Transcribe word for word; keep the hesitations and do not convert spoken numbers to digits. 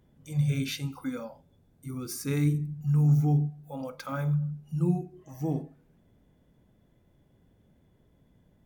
In Haitian Creole, you will say nouveau. One more time, nouveau.